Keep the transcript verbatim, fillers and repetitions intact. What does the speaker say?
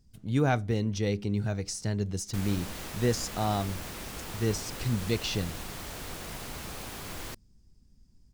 you have been, Jake, and you have extended this to me, this um, this conviction